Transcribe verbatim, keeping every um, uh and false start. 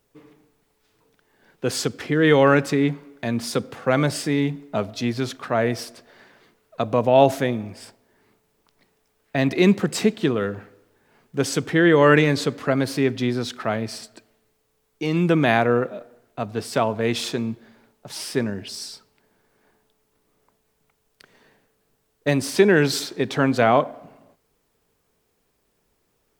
The superiority and supremacy of Jesus Christ above all things, and in particular, the superiority and supremacy of Jesus Christ in the matter of the salvation of sinners. And sinners, it turns out,